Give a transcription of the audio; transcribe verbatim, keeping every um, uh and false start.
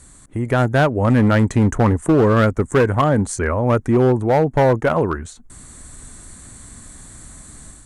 He got that one in nineteen twenty-four at the Fred Hines sale at the old Walpole Galleries.